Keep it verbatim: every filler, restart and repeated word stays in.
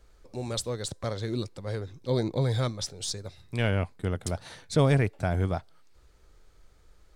mun mielestä oikeasti pärjäsin yllättävän hyvin. Olin, olin hämmästynyt siitä. Joo, joo, kyllä, kyllä. Se on erittäin hyvä.